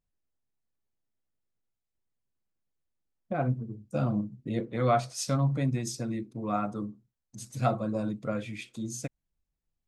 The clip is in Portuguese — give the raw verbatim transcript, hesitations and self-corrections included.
Cara, então, eu, eu acho que se eu não pendesse ali pro lado de trabalhar ali para a justiça,